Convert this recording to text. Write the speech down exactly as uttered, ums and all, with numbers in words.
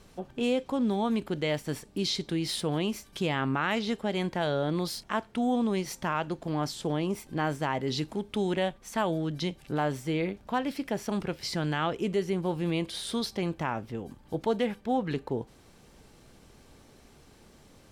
e econômico dessas instituições que há mais de quarenta anos atuam no estado com ações nas áreas de cultura, saúde, lazer, qualificação profissional e desenvolvimento sustentável. O poder público